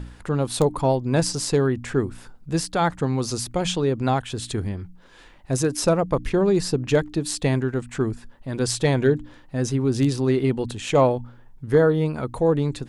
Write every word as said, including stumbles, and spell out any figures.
doctrine of so-called necessary truth. This doctrine was especially obnoxious to him, as it set up a purely subjective standard of truth, and a standard, as he was easily able to show, varying according to